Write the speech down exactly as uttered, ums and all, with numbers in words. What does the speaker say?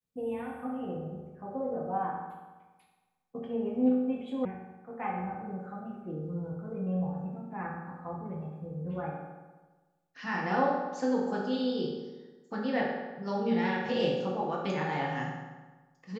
ทีเนี้ยเขาเห็นเขาก็เลยแบบว่าโอเครีบรีบช่วยก็กลายเป็นว่าเออเขามีฝีมือก็เลยมีหมอที่ต้องการเอาเขาไปอยู่ในทีมด้วยค่ะแล้วสรุปคนที่คนที่แบบล้มอยู่นะพระเอกเขาบอกว่าเป็นอะไรล่ะคะ